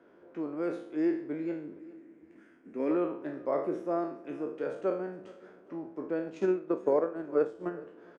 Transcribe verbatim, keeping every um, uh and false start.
to invest eight billion dollars in Pakistan is a testament to potential the foreign investment